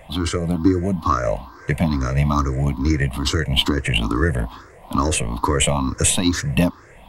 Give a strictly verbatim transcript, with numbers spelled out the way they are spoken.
So there'd be a wood pile, depending on the amount of wood needed for certain stretches of the river, and also, of course, on a safe depth